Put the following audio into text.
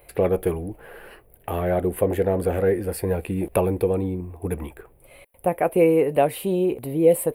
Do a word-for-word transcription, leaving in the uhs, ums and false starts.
skladatelů a já doufám, že nám zahraje i zase nějaký talentovaný hudebník. Tak a ty další dvě setky